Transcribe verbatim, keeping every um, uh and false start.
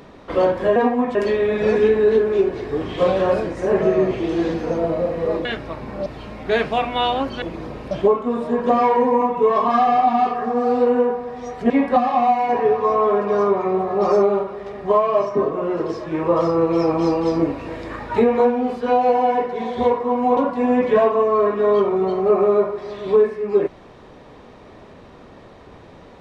गए फरमाओ तुस गाओ दुआख कारवाना वापस तिमन साथ मुद जवाना